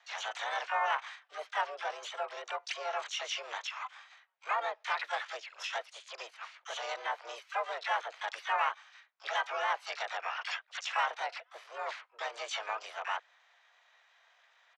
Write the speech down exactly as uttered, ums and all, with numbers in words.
że trener Paula wystawił dla Lindsay do gry dopiero w trzecim meczu. Moment tak zachwycił szwedzkich kibiców, że jedna z miejscowych gazet napisała: gratulacje, Göteborg. W czwartek znów będziecie mogli zobaczyć.